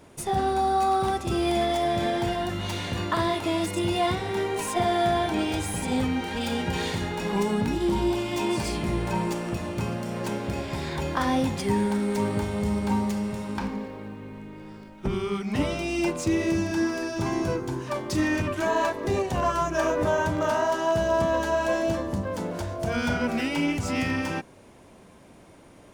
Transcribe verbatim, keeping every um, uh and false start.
So dear, I guess the answer is simply who needs you? I do. Who needs you to drive me out of my mind? Who needs you?